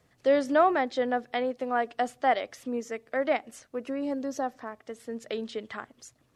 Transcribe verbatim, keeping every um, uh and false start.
There is no mention of anything like aesthetics, music, or dance, which we Hindus have practiced since ancient times.